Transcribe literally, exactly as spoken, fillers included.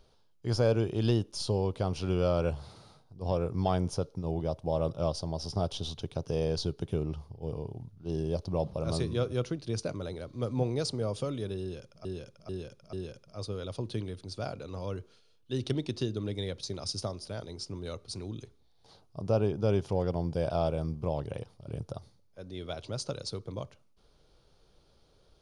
Vi kan säga, är du elit så kanske du är du har mindset nog att bara ösa massa snatches och tycka att det är superkul och, och bli jättebra på det. Alltså, men... jag, jag tror inte det stämmer längre. Men många som jag följer i, i, i, i, alltså i alla fall tyngdlyftningsvärlden har lika mycket tid de lägger ner på sin assistansträning som de gör på sin ollie. Ja, där, är, där är frågan om det är en bra grej eller inte. Det är ju världsmästare, så uppenbart.